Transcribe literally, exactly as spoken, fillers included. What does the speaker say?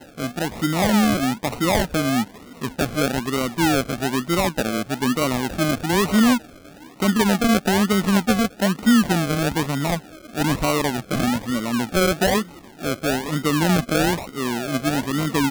el próximo año, el espacio A, un espacio recreativo, espacio cultural para disfrutar en todas las vecinas y los vecinos, complementando este veinte millones de pesos con quince millones de pesos más en esa obra que estamos señalando. Por lo cual, este, entendemos que es eh, un financiamiento